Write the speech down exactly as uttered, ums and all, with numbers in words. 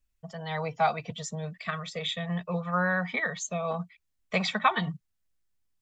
in there, we thought we could just move the conversation over here. So thanks for coming.